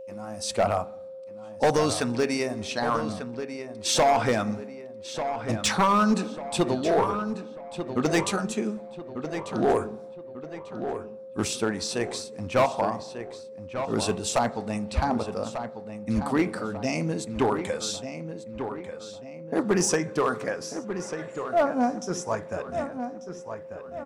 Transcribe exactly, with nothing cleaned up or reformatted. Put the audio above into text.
Ananias got up. All those in Lydia and Sharon saw him and turned to the Lord. Who did they turn to? Who did they turn to? Lord. Who did they turn to? Verse thirty-six, in Joppa, there was a disciple named Tabitha. In Greek, her name is Dorcas. Everybody say Dorcas. Everybody say Dorcas. I just like that name. I just like that name.